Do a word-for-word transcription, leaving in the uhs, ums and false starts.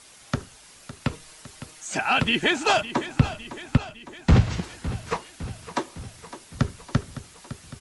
さあディフェンスだ。